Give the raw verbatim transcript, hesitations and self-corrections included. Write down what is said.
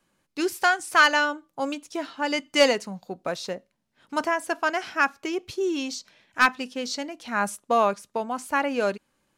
دوستان سلام، امید که حال دلتون خوب باشه. متاسفانه هفته پیش اپلیکیشن کست باکس با ما سر یاری